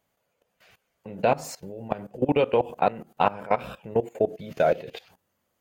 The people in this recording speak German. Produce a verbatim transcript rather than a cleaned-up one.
Und das, wo mein Bruder doch an Arachnophobie leidet.